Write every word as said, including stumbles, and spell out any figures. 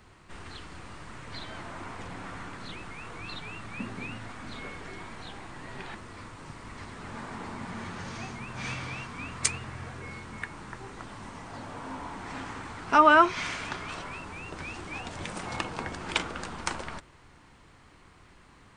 Oh well.